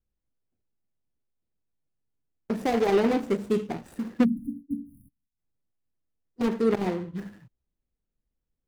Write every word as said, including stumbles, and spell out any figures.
O sea, ya lo necesitas. Natural.